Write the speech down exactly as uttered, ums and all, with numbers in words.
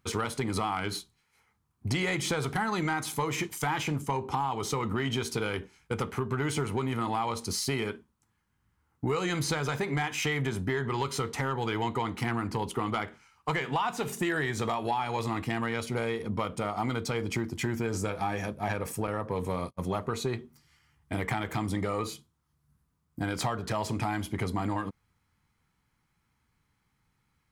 just resting his eyes. D H says, apparently Matt's fashion faux pas was so egregious today that the producers wouldn't even allow us to see it. William says, I think Matt shaved his beard, but it looks so terrible that he won't go on camera until it's grown back. Okay, lots of theories about why I wasn't on camera yesterday, but uh, I'm going to tell you the truth. The truth is that I had I had a flare-up of, uh, of leprosy, and it kind of comes and goes. And it's hard to tell sometimes because my normal...